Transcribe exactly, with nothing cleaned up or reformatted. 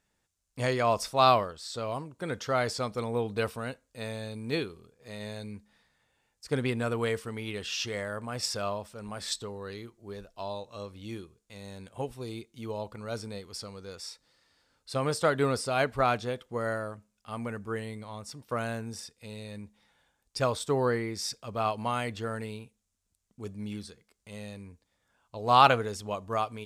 Hey y'all, it's Flowers. So I'm going to try something a little different and new. And it's going to be another way for me to share myself and my story with all of you. And hopefully you all can resonate with some of this. So I'm going to start doing a side project where I'm going to bring on some friends and tell stories about my journey with music. And a lot of it is what brought me